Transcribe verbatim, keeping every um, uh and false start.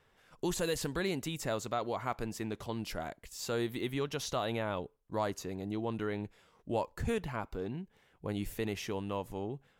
Also, there's some brilliant details about what happens in the contract. So if, if you're just starting out writing and you're wondering what could happen when you finish your novel,